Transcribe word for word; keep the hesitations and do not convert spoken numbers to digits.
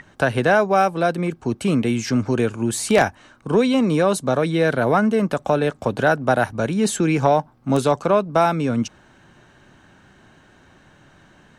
متحده و ولادیمیر پوتین رئیس جمهور روسیه روی نیاز برای روند انتقال قدرت به رهبری سوری ها مذاکرات به میانجی